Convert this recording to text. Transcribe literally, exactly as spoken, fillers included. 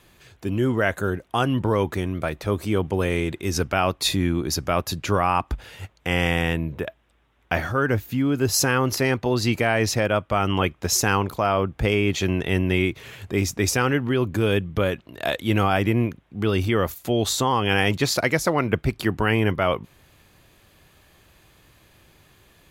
The new record, Unbroken by Tokyo Blade, is about to is about to drop, and I heard a few of the sound samples you guys had up on like the SoundCloud page, and, and they they they sounded real good, but uh, you know, I didn't really hear a full song, and I just I guess I wanted to pick your brain about